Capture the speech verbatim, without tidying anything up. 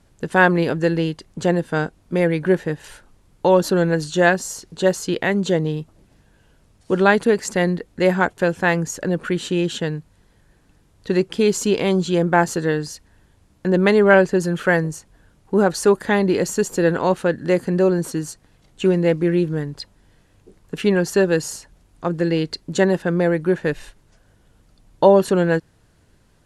The family of the late Jennifer Mary Griffith, also known as Jess, Jessie and Jenny, would like to extend their heartfelt thanks and appreciation to the K C N G ambassadors and the many relatives and friends who have so kindly assisted and offered their condolences during their bereavement. The funeral service of the late Jennifer Mary Griffith, also known as